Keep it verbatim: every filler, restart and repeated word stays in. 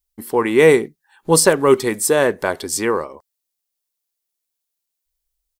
forty-eight, we'll set rotate Z back to zero.